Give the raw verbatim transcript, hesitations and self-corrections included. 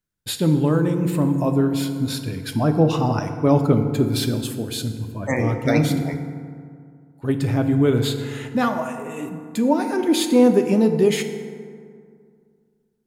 System learning from others' mistakes. Michael, hi. Welcome to the Salesforce Simplified hey, podcast. Thank you. Great to have you with us. Now, do I understand that in addition